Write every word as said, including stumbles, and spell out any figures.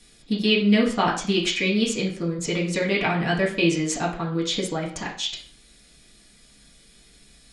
He gave no thought to the extraneous influence it exerted on other phases upon which his life touched.